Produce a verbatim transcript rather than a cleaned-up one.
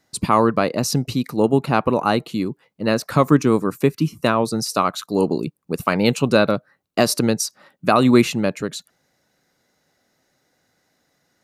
is powered by S and P Global Capital I Q and has coverage of over fifty thousand stocks globally with financial data, estimates, valuation metrics,